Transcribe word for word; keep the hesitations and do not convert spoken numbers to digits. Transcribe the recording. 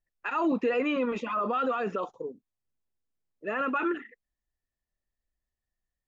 او تلاقيني مش على بعض وعايز اخرج. لا انا بعمل.